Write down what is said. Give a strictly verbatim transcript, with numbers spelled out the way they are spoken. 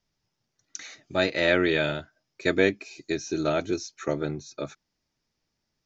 By area, Quebec is the largest province of